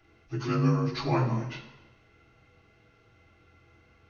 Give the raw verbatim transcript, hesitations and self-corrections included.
the glimmer of twilight.